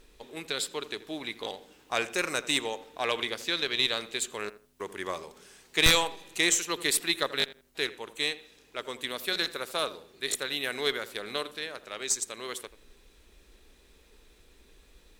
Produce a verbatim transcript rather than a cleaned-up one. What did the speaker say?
un transporte público alternativo a la obligación de venir antes con el vehículo privado. Creo que eso es lo que explica plenamente el por qué la continuación del trazado de esta línea nueve hacia el norte, a través de esta nueva estación